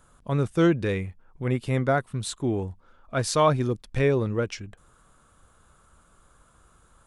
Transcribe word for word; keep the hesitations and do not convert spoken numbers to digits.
On the third day, when he came back from school, I saw he looked pale and wretched.